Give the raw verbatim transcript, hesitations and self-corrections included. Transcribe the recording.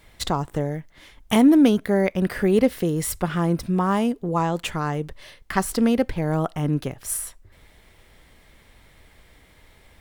author and the maker and creative face behind My Wild Tribe custom-made apparel and gifts.